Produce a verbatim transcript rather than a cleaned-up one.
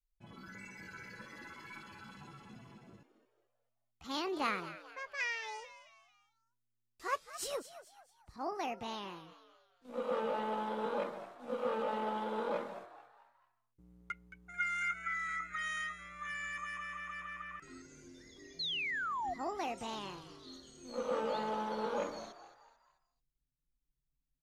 Panda. Bye-bye. Achoo! Polar bear. Polar bear.